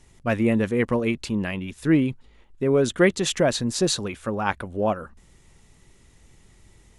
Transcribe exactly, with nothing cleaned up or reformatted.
By the end of April eighteen ninety-three, there was great distress in Sicily for lack of water.